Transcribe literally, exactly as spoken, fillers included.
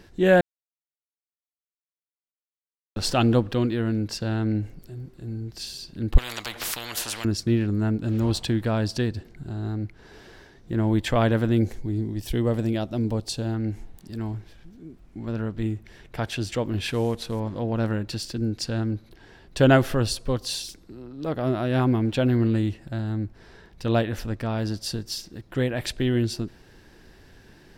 Yeah. Stand up, don't you, and um, and, and and put in the big performances when it's needed, and then, and those two guys did. Um, you know, we tried everything, we, we threw everything at them, but um, you know, whether it be catches dropping short or, or whatever, it just didn't um, turn out for us. But look, I, I am I'm genuinely um, delighted for the guys. It's it's a great experience.